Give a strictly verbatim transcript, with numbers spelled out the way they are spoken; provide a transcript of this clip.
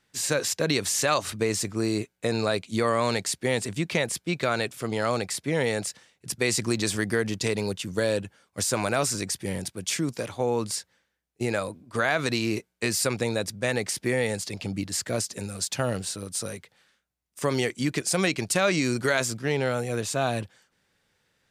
study of self, basically, and like your own experience. If you can't speak on it from your own experience, it's basically just regurgitating what you read or someone else's experience. But truth that holds, you know, gravity is something that's been experienced and can be discussed in those terms. So it's like, from your, you can, somebody can tell you the grass is greener on the other side.